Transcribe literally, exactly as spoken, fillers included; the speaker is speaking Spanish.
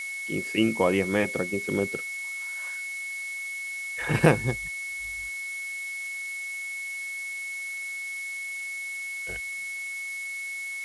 cinco a diez metros, a quince metros.